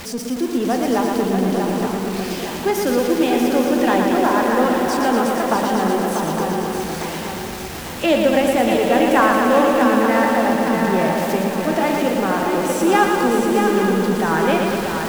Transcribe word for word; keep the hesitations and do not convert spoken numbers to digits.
sostitutiva dell'atto di modalità. Questo documento potrai trovarlo sulla nostra pagina del sito e dovrai sempre caricarlo in P D F. Potrai firmarlo sia con il digitale